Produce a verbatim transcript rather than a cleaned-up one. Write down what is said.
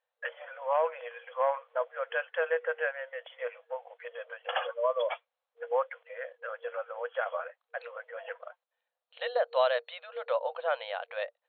အရင်လူအောင်ကြီးလူအောင်နောက်ပြီးတော့တက်တက်လက်တက်တက်မြင့်မြင့်ကြီးတဲ့လူပုံကိုဖြစ်တဲ့အတွက်ကျွန်တော်တော့သဘောတူတယ်ကျွန်တော်သဘောကျပါတယ်အဲ့လိုပဲပြောချင်ပါတယ်လက်လက်သွားတဲ့ပြည်သူ့လွှတ်တော်ဥက္ကဋ္ဌနေရာအတွက်